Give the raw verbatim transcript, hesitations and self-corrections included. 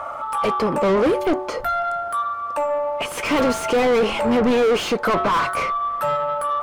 I don't believe it. It's kind of scary. Maybe you should go back.